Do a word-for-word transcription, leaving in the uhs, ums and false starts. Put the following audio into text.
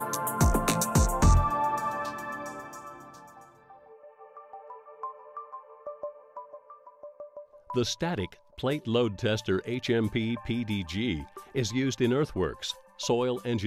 The static plate load tester H M P P D G is used in earthworks, soil engineering,